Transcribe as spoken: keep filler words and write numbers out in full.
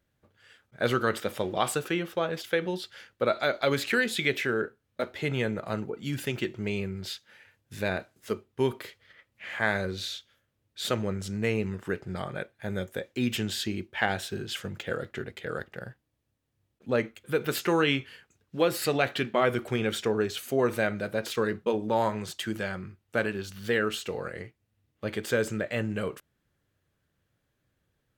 as regards the philosophy of Flyest Fables, but I, I was curious to get your opinion on what you think it means that the book has someone's name written on it and that the agency passes from character to character. Like, that the story was selected by the Queen of Stories for them, that that story belongs to them, that it is their story. Like it says in the end note.